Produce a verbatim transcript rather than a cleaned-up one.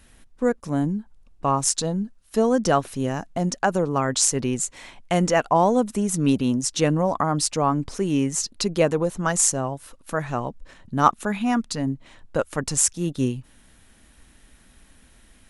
Brooklyn, Boston, Philadelphia, and other large cities, and at all of these meetings General Armstrong pleased, together with myself, for help, not for Hampton, but for Tuskegee.